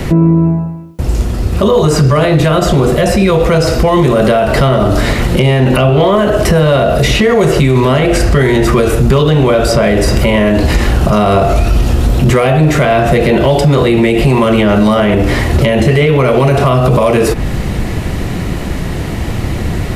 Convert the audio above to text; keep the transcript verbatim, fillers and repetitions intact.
Hello, this is Brian Johnson with S E O Press Formula dot com, and I want to share with you my experience with building websites and uh, driving traffic and ultimately making money online. And today what I want to talk about is